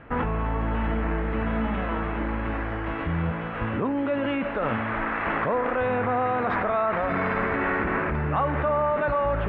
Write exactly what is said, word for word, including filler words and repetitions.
Lunga e dritta correva la strada, l'auto veloce